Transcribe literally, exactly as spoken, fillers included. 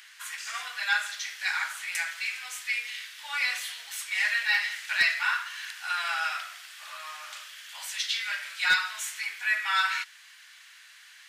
se provode različite akcije i aktivnosti koje su usmjerene prema uh, uh, osvješćivanju javnosti, prema